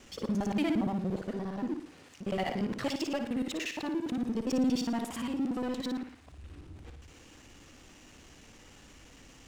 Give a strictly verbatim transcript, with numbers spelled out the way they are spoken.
unser Bild noch hochgeladen, der in prächtiger Blüte stand und mit dem ich mal zeigen wollte,